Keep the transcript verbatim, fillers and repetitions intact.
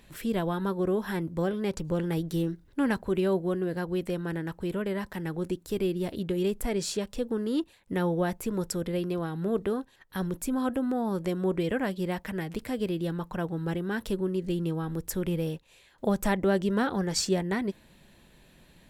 mũbira wa magũrũ, handball, netball na ingĩ. No na kũrĩ ũguo nĩ wega gwĩthemana na kwĩrorera kana gũthikĩrĩria indo iria itarĩ cia kĩguni na ũgwati mũtũrĩre-inĩ wa mũndũ, amu ti maũndũ mothe mũndũ eroragĩra kana thikagĩrĩria makoragwo marĩ ma kĩguni thĩinĩ wa mũtũrĩre. O ta andũ agima ona ciana